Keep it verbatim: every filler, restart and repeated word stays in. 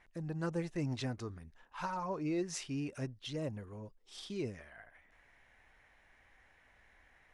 And another thing, gentlemen, how is he a general here?